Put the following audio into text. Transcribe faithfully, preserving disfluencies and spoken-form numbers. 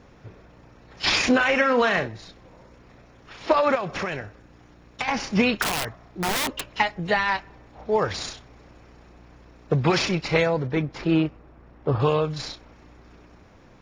Snyder lens, photo printer, S D card. Look at that horse. The bushy tail, the big teeth, the hooves.